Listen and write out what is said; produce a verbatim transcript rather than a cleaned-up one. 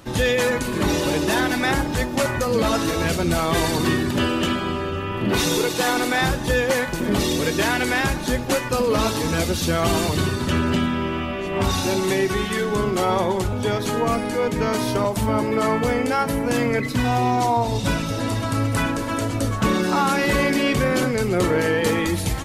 Dick, put it down to magic with the love you never known. Put it down to magic, put it down to magic with the love you never shown. Then maybe you will know just what good does show from knowing nothing at all. I ain't even in the race.